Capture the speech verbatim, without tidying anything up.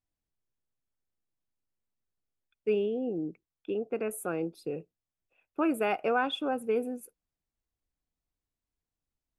Sim, que interessante. Pois é, eu acho às vezes